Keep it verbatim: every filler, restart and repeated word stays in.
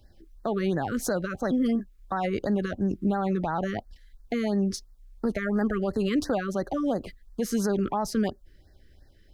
Elena. So that's like, mm-hmm. I ended up knowing about it. And like, I remember looking into it, I was like, oh, like, this is an awesome